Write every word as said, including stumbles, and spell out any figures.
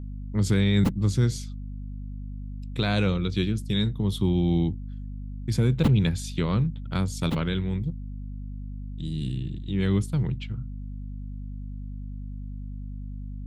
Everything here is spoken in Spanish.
O sea, entonces, claro, los yoyos tienen como su esa determinación a salvar el mundo y, y me gusta mucho.